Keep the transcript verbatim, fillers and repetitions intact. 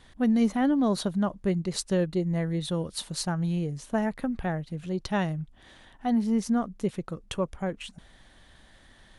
When these animals have not been disturbed in their resorts for some years, they are comparatively tame, and it is not difficult to approach them.